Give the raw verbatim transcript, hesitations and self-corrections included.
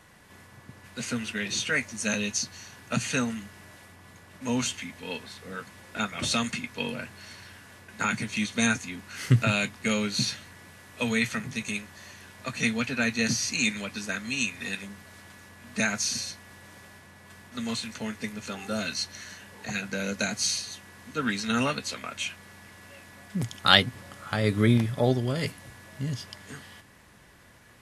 the film's greatest strength is that it's a film most people, or I don't know, some people, uh, not confused Matthew, uh, goes away from thinking, okay, what did I just see, and what does that mean? And that's the most important thing the film does. And uh, that's the reason I love it so much. I I agree all the way. Yes. Yeah.